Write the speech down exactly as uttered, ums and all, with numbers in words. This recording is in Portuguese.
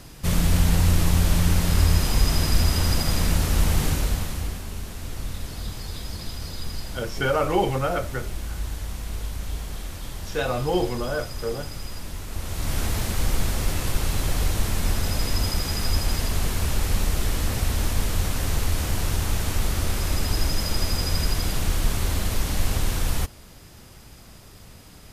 É, você era novo na época? Você era novo na época, né?